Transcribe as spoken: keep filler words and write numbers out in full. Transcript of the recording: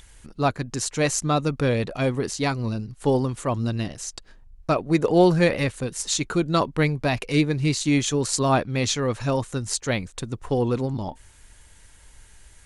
like a distressed mother bird over its youngling fallen from the nest. But with all her efforts, she could not bring back even his usual slight measure of health and strength to the poor little moth.